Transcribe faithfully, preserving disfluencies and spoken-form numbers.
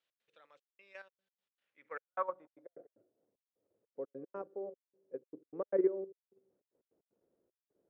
nuestra Amazonía y por el lago Titicaca, por el Napo, el Putumayo,